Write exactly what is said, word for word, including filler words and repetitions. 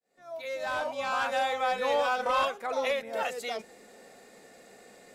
Que Damiana y Valeria Roca, esta